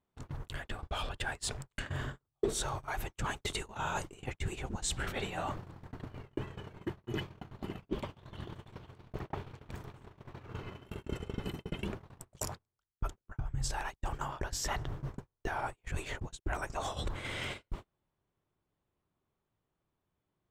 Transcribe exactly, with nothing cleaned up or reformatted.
I do apologize. Also, I've been trying to do uh ear to ear whisper video. But the problem is that I don't know how to set the ear to ear whisper, like the whole